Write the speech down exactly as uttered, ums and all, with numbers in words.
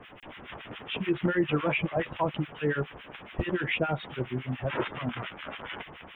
She is married to Russian ice hockey player Fedor Shaskov and has a son.